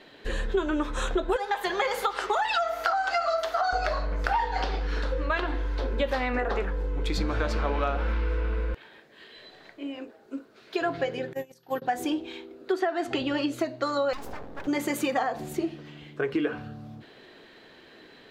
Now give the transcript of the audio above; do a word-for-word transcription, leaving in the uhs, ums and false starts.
No, no, no, no pueden hacerme eso. ¡Ay, los odio, los odio! ¡Suéltame! Bueno, yo también me retiro. Muchísimas gracias, abogada. Eh, quiero pedirte disculpas, ¿sí? Tú sabes que yo hice todo esta necesidad, ¿sí? Tranquila.